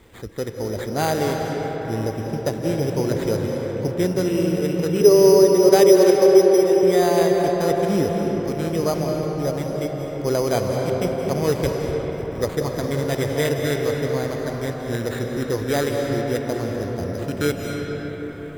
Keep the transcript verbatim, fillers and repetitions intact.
sectores poblacionales y en las distintas líneas y poblaciones, cumpliendo el, el retiro en el horario correspondiente en el día que está definido. Con ello vamos activamente colaborando. Este es a modo de ejemplo. Lo hacemos también en áreas verdes, lo hacemos además también en los circuitos viales que hoy día estamos enfrentando. Así que